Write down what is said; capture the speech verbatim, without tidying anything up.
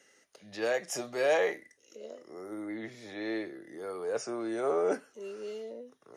Jack to back? Yeah. Holy shit. Yo, that's what we on? Yeah.